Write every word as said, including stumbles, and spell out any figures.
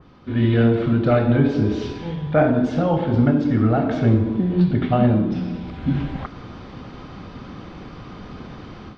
For the, uh, for the diagnosis, mm. that in itself is immensely relaxing mm. to the client. Mm.